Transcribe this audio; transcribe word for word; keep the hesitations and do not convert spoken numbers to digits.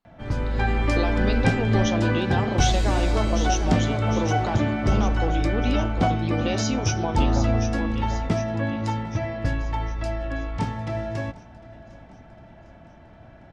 L'augment de glucosamilina arrossega aigua per osmosi, provocant una poliúria per diüresi osmòtica.